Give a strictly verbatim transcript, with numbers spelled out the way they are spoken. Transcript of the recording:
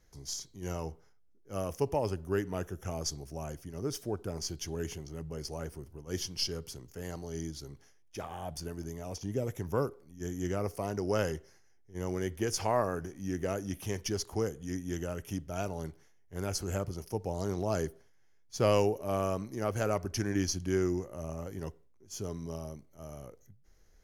You know, uh, football is a great microcosm of life. You know, there's fourth down situations in everybody's life with relationships and families and jobs and everything else. You got to convert. You, you got to find a way. You know, when it gets hard, you got you can't just quit. You you got to keep battling, and that's what happens in football and in life. So, um, you know, I've had opportunities to do, uh, you know, some uh, uh,